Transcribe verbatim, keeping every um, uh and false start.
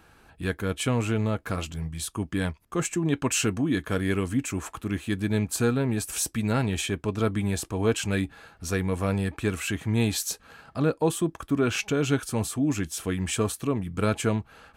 jaka ciąży na każdym biskupie. Kościół nie potrzebuje karierowiczów, których jedynym celem jest wspinanie się po drabinie społecznej, zajmowanie pierwszych miejsc, ale osób, które szczerze chcą służyć swoim siostrom i braciom